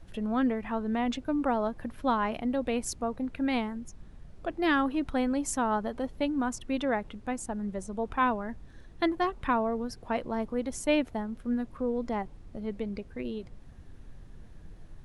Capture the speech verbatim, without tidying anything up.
often wondered how the magic umbrella could fly and obey spoken commands, but now he plainly saw that the thing must be directed by some invisible power, and that power was quite likely to save them from the cruel death that had been decreed.